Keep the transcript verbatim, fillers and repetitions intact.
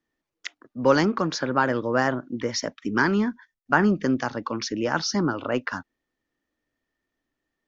Volent conservar el govern de Septimània, van intentar reconciliar-se amb el rei Car.